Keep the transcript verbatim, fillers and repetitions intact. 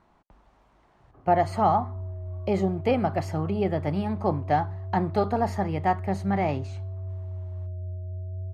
Per açò, és un tema que s'hauria de tenir en compte en tota la serietat que es mereix.